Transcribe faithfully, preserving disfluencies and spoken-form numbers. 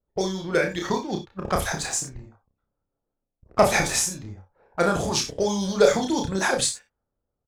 قيود ولا عندي حدود نبقى في الحبس حسن ليا، نبقى في الحبس حسن ليا. انا نخرج بقيود ولا حدود من الحبس